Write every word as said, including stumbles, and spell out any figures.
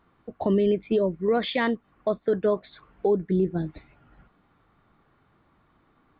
community of Russian Orthodox Old Believers.